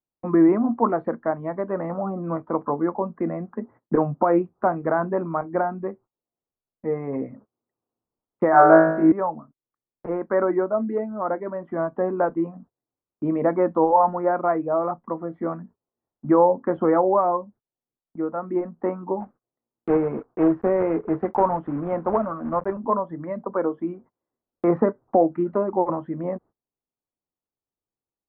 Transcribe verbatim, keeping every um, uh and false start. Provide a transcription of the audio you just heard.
convivimos por la cercanía que tenemos en nuestro propio continente, de un país tan grande, el más grande, eh, que habla ese idioma. Eh, pero yo también, ahora que mencionaste el latín, y mira que todo va muy arraigado a las profesiones, yo que soy abogado, yo también tengo eh, ese, ese conocimiento, bueno, no tengo conocimiento, pero sí ese poquito de conocimiento